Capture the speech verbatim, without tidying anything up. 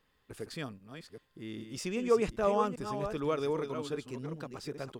perfección, ¿no? Y, y si bien yo había estado antes en este lugar, debo reconocer que nunca pasé tanto